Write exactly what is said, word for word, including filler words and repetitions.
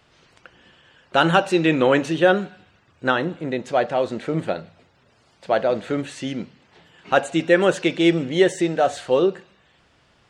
Dann hat es in den neunzigern, nein, in den zweitausendfünfern, zweitausendfünf, zweitausendsieben, hat es die Demos gegeben, wir sind das Volk,